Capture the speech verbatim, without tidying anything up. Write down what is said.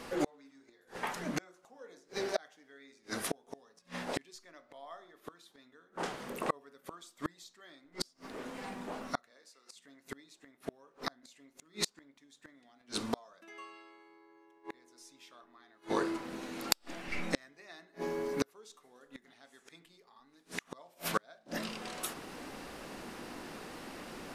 what we do here. The chord is, is actually very easy. There are four chords. You're just going to bar your first finger over the first three strings. Okay, so string three, string four, I'm string three, string two, string one, and just bar it. Okay, it's a C sharp minor chord. And then the first chord, you're going to have your pinky on the twelfth fret.